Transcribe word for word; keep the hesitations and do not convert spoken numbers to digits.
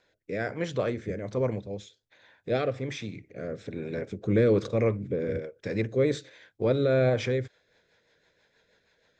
يعني مش ضعيف، يعني يعتبر متوسط، يعرف يمشي آه، في ال- في الكلية ويتخرج ب- بتقدير كويس، ولا شايف